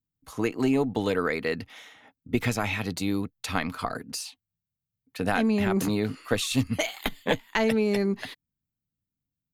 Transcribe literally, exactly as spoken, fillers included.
completely obliterated because I had to do time cards. Did that I mean, happen to you, Christian? I mean,